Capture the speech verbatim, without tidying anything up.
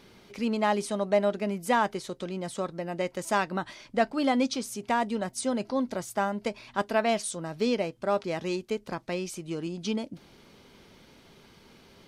I criminali sono ben organizzate, sottolinea Suor Bernadette Sagma, da cui la necessità di un'azione contrastante attraverso una vera e propria rete tra paesi di origine,